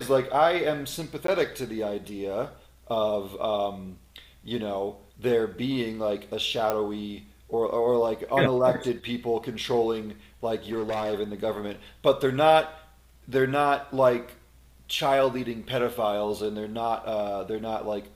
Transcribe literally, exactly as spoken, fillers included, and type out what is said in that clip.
like, I am sympathetic to the idea of, um, you know, there being like a shadowy or, or like unelected people controlling like your life in the government, but they're not, they're not like child eating pedophiles, and they're not, uh, they're not like